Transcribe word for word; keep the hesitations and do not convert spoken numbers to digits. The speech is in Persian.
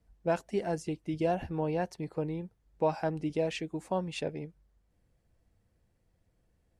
وقتی از یکدیگر حمایت میکنیم با همدیگر شکوفا میشویم.